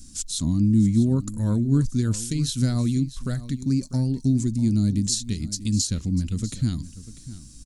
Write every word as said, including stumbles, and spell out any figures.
saw in New York are worth their face value practically all over the United States in settlement of account.